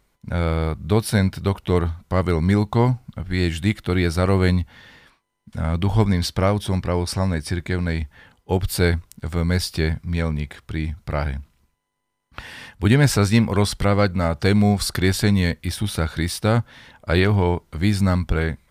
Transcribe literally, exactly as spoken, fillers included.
docent doktor Pavel Milko, PhD, ktorý je zároveň duchovným správcom pravoslavnej cirkevnej obce v meste Mielnik pri Prahe. Budeme sa s ním rozprávať na tému vzkriesenie Isusa Krista a jeho význam pre